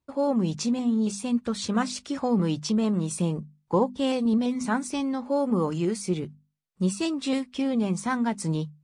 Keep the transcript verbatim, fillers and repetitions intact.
ホームいち面いち線と島式ホームいち面に線、合計に面さん線のホームを有する。にせんじゅうきゅうねんさんがつに